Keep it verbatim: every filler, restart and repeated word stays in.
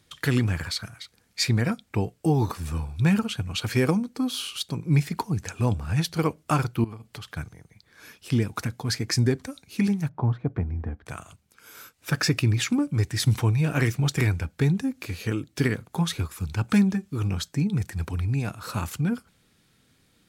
Καλημέρα σας. Σήμερα το όγδοο μέρος ενός αφιερώματος στον μυθικό Ιταλό μαέστρο Αρτούρο Τοσκανίνη, χίλια οκτακόσια εξήντα επτά με χίλια εννιακόσια πενήντα επτά. Θα ξεκινήσουμε με τη συμφωνία αριθμός τριάντα πέντε και χελ τριακόσια ογδόντα πέντε, γνωστή με την επωνυμία Χάφνερ,